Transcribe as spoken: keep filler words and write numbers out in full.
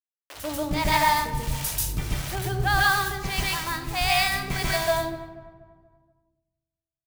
Boom, da, da, da. Who come to shake my hand with a